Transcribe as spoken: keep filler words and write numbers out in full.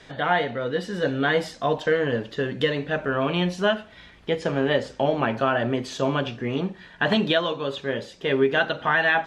Diet, bro. This is a nice alternative to getting pepperoni and stuff. Get some of this. Oh my god, I made so much green. I think yellow goes first. Okay, we got the pineapple.